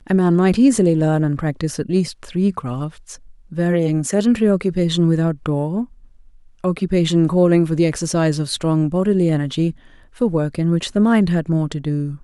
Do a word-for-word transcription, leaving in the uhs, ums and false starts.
A man might easily learn and practice at least three crafts, varying sedentary occupation with outdoor, occupation calling for the exercise of strong bodily energy, for work in which the mind had more to do.